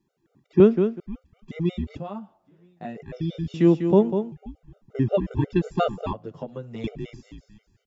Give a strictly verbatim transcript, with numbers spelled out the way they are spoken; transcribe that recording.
Two, Jimmy Chua and Lee Shu Peng, with a purchase sum of the common name.